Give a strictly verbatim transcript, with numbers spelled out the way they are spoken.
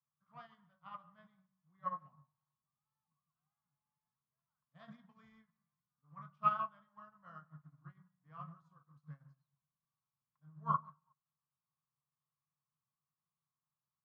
claimed that out of many we are one. And he believed that when a child anywhere in America can dream beyond her circumstances and work